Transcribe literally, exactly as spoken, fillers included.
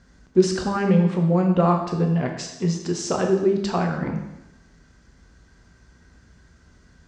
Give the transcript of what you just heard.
This climbing from one dock to the next is decidedly tiring.